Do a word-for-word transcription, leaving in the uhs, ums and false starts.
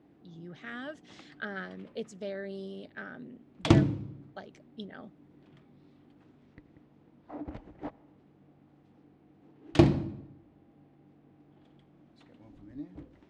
you have. Um, it's very, um, they're like, you know, let's get one from in here.